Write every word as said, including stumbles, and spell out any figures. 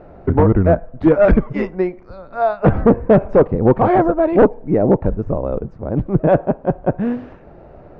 Uh, uh, it's okay. We'll cut Bye, this everybody. We'll, yeah, we'll cut this all out. It's fine.